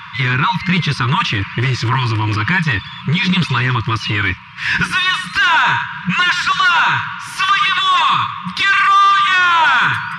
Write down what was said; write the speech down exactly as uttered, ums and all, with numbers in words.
и орал в три часа ночи, весь в розовом закате, нижним слоям атмосферы. «Звезда нашла своего героя!»